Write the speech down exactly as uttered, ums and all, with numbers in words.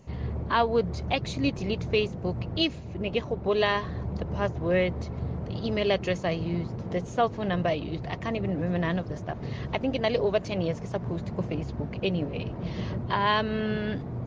I would actually delete Facebook if the password, the email address I used, the cell phone number I used, I can't even remember none of the stuff. I think in only over ten years I supposed to go Facebook anyway. Um